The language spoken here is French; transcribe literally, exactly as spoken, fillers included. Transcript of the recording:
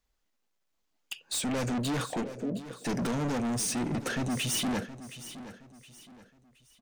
Cela veut dire qu'au fond, cette grande avancée est très difficile à